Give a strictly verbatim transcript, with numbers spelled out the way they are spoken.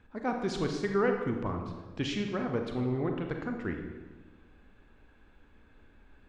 I got this with cigarette coupons to shoot rabbits when we went to the country.